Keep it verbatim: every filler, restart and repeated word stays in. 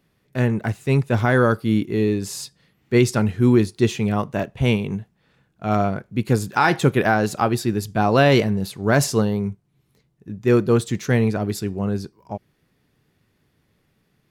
And I think the hierarchy is based on who is dishing out that pain. Uh, because I took it as obviously this ballet and this wrestling, th- those two trainings, obviously one is all